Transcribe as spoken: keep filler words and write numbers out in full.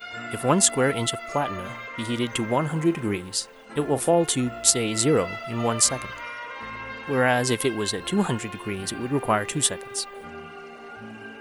If one square inch of platina be heated to one hundred degrees, it will fall to, say, zero in one second, whereas if it was at two hundred degrees, it would require two seconds.